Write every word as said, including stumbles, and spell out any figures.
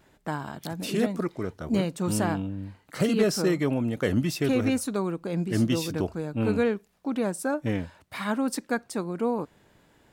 티에프를 꾸렸다고요? 네, 조사. 음. 케이비에스의 티에프. 경우입니까? 엠비씨에도 케이비에스도 그렇고 엠비씨도, 엠비씨도. 그렇고요. 음. 그걸 꾸려서 네. 바로 즉각적으로